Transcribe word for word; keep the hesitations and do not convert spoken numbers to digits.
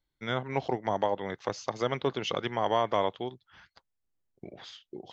إننا بنخرج مع بعض ونتفسح زي ما أنت قلت، مش قاعدين مع بعض على طول. وخص-